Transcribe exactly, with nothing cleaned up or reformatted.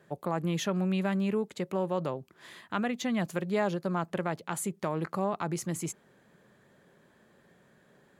o kladnejšom umývaní rúk teplou vodou. Američania tvrdia, že to má trvať asi toľko, aby sme si